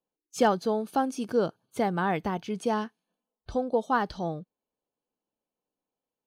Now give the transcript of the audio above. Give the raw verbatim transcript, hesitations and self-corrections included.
教宗方济各在马耳大之家通过话筒